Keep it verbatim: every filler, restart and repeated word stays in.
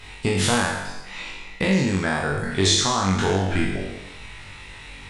In fact, any new matter is trying to old people.